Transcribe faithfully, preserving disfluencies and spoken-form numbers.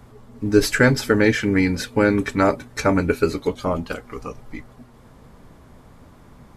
This transformation means Hwen cannot come into physical contact with other people.